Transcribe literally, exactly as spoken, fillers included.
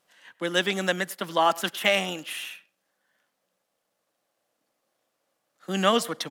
We're living in the midst of lots of change. Who knows what tomorrow